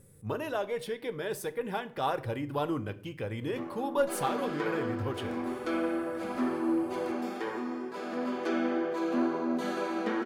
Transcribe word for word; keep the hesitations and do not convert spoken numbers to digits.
મને લાગે છે કે મેં સેકન્ડ હેન્ડ કાર ખરીદવાનું નક્કી કરીને ખૂબ જ સારો નિર્ણય લીધો છે.